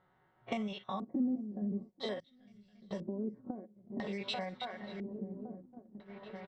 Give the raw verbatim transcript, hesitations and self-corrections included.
And the alchemist understood the boy's heart had returned.